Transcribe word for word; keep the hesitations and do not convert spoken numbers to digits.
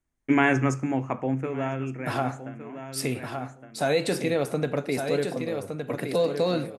Ma- Es más como Japón feudal Ajá, realista, ¿no? sí, ajá. O sea, de hecho tiene bastante parte de historia cuando, porque todo, todo el,